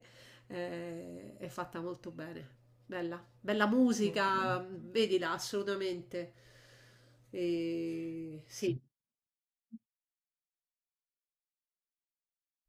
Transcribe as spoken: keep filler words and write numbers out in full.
eh, è fatta molto bene, bella, bella musica, vedila assolutamente. E, sì.